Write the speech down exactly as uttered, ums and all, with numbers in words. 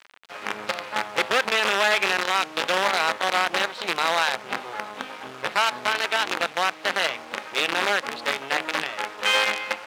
They put me in the wagon and locked the door. I thought I'd never see my wife anymore. The cops finally got me, but what the heck? Me and my Murphy stayed neck and neck.